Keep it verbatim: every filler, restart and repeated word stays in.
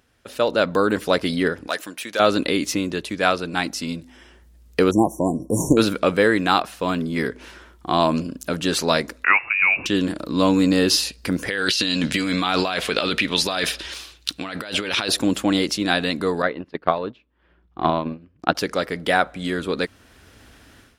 I felt that burden for like a year, like from two thousand eighteen to two thousand nineteen. It was not fun. It was a very not fun year um, of just like loneliness, comparison, viewing my life with other people's life. When I graduated high school in twenty eighteen, I didn't go right into college. Um, I took like a gap year is what they